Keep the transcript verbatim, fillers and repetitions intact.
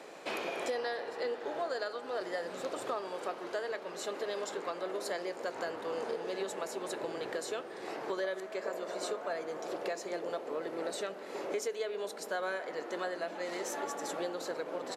En, en, hubo de las dos modalidades. Nosotros como facultad de la comisión tenemos que cuando algo se alerta tanto en, en medios masivos de comunicación, poder abrir quejas de oficio para identificar si hay alguna probable violación. Ese día vimos que estaba en el tema de las redes este, subiéndose reportes